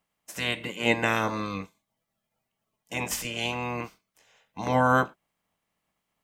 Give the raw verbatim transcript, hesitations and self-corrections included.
in um in seeing more